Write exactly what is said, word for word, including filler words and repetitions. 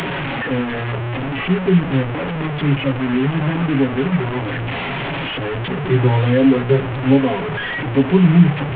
Fica claramente em tabuleiro o nome do governo dólar, certo? E dólar é a moeda global. Então todo mundo